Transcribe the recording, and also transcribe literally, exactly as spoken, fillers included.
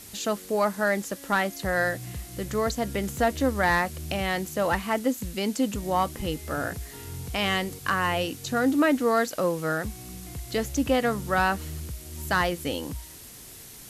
special for her and surprised her. The drawers had been such a wreck, and so I had this vintage wallpaper, and I turned my drawers over just to get a rough sizing.